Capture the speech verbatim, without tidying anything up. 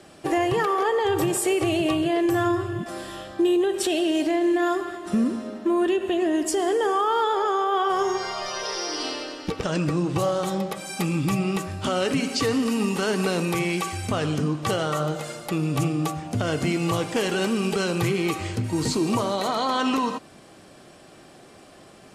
దయాన విసిరేయనా నిన్ను చేరనా మురి పిల్చనా తనువా హరిచందనమే పలుకా అది మకరందమే కుసుమాలు